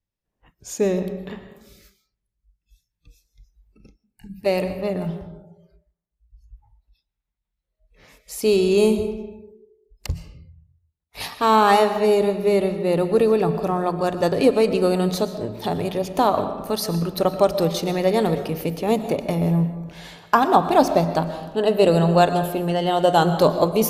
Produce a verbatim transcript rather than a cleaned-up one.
Sì, vero, è vero. Sì? Ah, è vero, è vero, è vero, pure quello ancora non l'ho guardato. Io poi dico che non so, cioè, in realtà forse ho un brutto rapporto col cinema italiano perché effettivamente è... non- Ah no, però aspetta, non è vero che non guardo un film italiano da tanto, ho visto